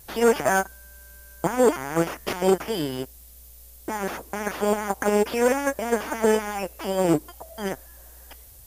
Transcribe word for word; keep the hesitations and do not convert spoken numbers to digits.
Future. Windows N T. This personal computer is highlighting